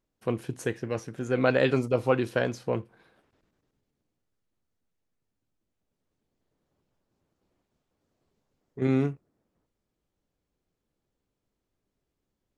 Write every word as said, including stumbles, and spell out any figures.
Von Fitzek, Sebastian Fitzek. Meine Eltern sind da voll die Fans von. Mhm.